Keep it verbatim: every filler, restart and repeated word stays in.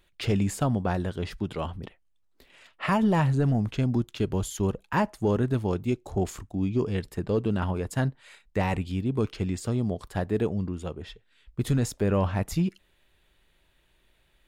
کلیسا مبلغش بود راه میره. هر لحظه ممکن بود که با سرعت وارد وادی کفرگویی و ارتداد و نهایتاً درگیری با کلیسای مقتدر اون روزا بشه. میتونست به راحتی